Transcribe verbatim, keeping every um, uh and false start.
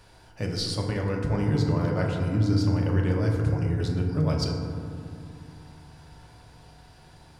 Hey, this is something I learned twenty years ago, and I've actually used this in my everyday life for twenty years and didn't realize it.